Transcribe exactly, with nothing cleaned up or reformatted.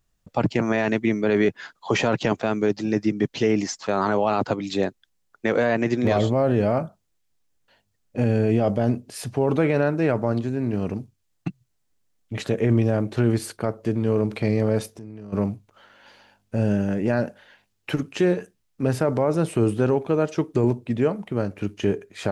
yaparken veya ne bileyim böyle bir koşarken falan böyle dinlediğim bir playlist falan hani bana atabileceğin. Ne, veya ne Var dinliyorsun? var ya. Ee, ya ben sporda genelde yabancı dinliyorum. İşte Eminem, Travis Scott dinliyorum, Kanye West dinliyorum. Ee, yani Türkçe mesela bazen sözlere o kadar çok dalıp gidiyorum ki ben Türkçe